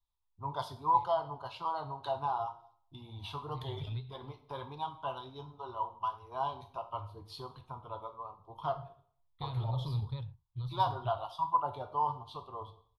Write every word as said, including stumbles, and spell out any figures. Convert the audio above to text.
Nunca se equivoca, nunca llora, nunca nada. Y yo creo que termi- terminan perdiendo la humanidad en esta perfección que están tratando de empujar. Porque Claro, la, no su raz- mujer, no su claro, la mujer. razón por la que a todos nosotros